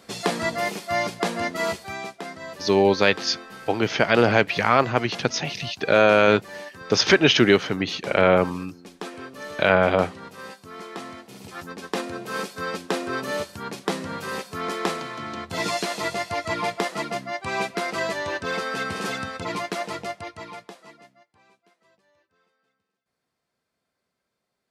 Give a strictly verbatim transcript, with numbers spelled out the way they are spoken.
So seit ungefähr eineinhalb Jahren habe ich tatsächlich äh, das Fitnessstudio für mich ähm, äh,